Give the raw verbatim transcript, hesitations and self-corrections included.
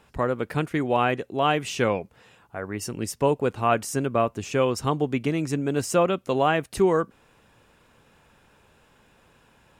part of a countrywide live show. I recently spoke with Hodgson about the show's humble beginnings in Minnesota, the live tour,